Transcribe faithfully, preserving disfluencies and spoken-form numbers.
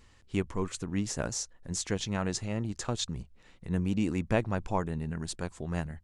He approached the recess, and stretching out his hand, he touched me, and immediately begged my pardon in a respectful manner.